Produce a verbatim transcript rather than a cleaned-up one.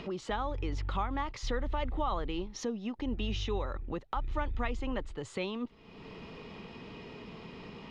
we sell is CarMax certified quality, so you can be sure, with upfront pricing that's the same